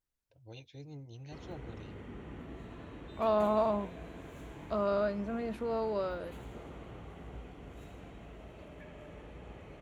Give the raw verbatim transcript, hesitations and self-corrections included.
我也觉得你应该做过的呀。哦，呃，你这么一说，我